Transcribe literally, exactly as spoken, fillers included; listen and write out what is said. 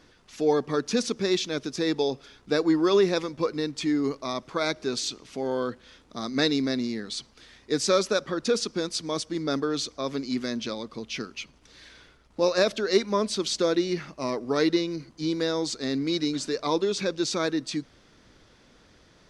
for participation at the table that we really haven't put into uh, practice for uh, many, many years. It says that participants must be members of an evangelical church. Well, after eight months of study, uh, writing, emails, and meetings, the elders have decided to